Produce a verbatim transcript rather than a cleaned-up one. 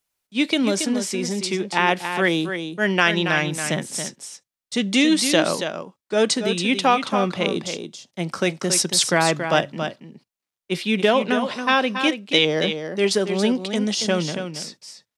You can you listen can to listen season, season two ad-free for ninety-nine cents. To do, to do so, so, go to go the UTalk homepage, homepage and click, and the, click subscribe the subscribe button. button. If you, if don't, you don't know how to get, how to get there, there, there's a, there's link, a link in the show, in the show notes. notes.